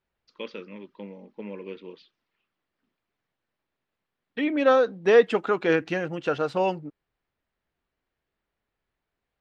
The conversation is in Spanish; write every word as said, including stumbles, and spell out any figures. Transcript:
cosas, ¿no? ¿Cómo, cómo lo ves vos? Sí, mira, de hecho creo que tienes mucha razón.